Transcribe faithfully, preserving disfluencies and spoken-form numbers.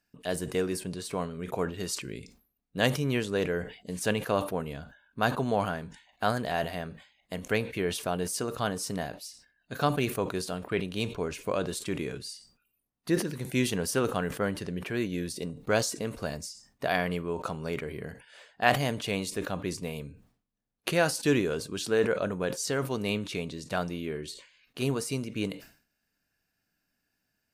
as the deadliest winter storm in recorded history. Nineteen years later, in sunny California, Michael Morhaime, Alan Adham, and Frank Pierce founded Silicon and Synapse, a company focused on creating game ports for other studios. Due to the confusion of silicon referring to the material used in breast implants, the irony will come later here, Adham changed the company's name. Chaos Studios, which later underwent several name changes down the years, gained what seemed to be an